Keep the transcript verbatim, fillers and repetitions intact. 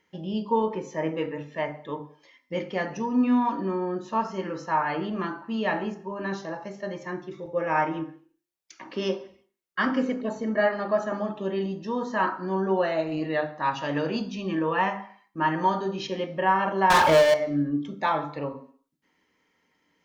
Ti dico che sarebbe perfetto perché a giugno non so se lo sai, ma qui a Lisbona c'è la festa dei Santi Popolari che anche se può sembrare una cosa molto religiosa, non lo è in realtà, cioè l'origine lo è, ma il modo di celebrarla è mm, tutt'altro.